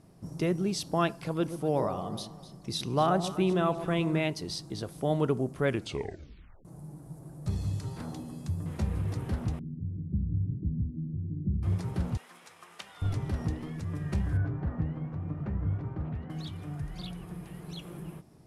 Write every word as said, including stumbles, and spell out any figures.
Deadly spike-covered forearms, this large female praying mantis is a formidable predator.